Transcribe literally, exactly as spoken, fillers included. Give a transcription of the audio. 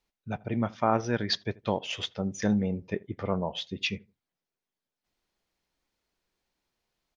La prima fase rispettò sostanzialmente i pronostici.